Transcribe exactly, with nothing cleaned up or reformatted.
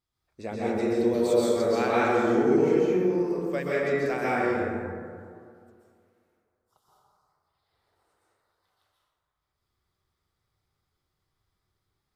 Já meditou as suas lives hoje ou vai meditar aí?